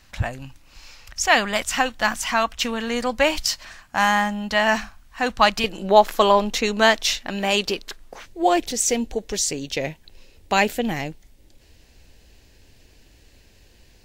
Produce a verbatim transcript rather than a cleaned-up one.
clone. So let's hope that's helped you a little bit, and uh, hope I didn't waffle on too much and made it quite a simple procedure. Bye for now.